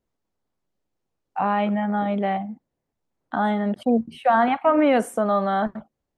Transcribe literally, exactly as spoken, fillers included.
Aynen öyle. Aynen. Çünkü şu an yapamıyorsun onu.